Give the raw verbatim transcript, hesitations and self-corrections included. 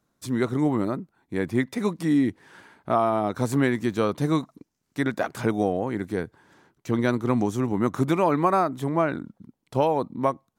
십니까? 그런 거 보면 예, 태극기 아, 가슴에 이렇게 저 태극기를 딱 달고 이렇게 경기하는 그런 모습을 보면 그들은 얼마나 정말 더 막